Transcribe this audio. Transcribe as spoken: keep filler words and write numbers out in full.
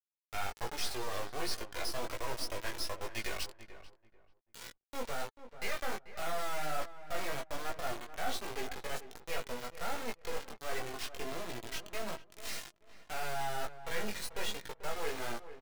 получится войск, в основу которого составляли свободные граждане. Ну да, при этом, а, помимо полноправных граждан, были как раз неполноправные, кто говорили мушкину и мушкину. А, про них источников довольно